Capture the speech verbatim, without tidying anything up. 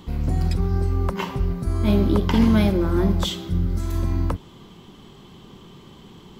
I'm eating my lunch.